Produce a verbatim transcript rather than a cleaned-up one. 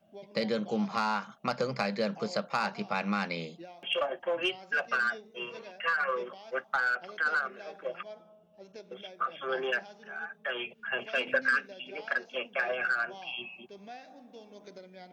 แต่เดือนกุมภามาถึงท้ายเดือนพฤษภาที่ผ่านมานี่ช่วงโควิดระบาดข้างวัดป่าพุทธารามของผมส่วนเนี่ยได้ให้ใช้สถานที่ในการแจกจ่ายอาหารที่